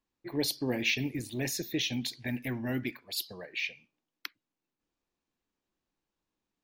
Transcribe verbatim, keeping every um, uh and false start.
respiration is less efficient than aerobic respiration.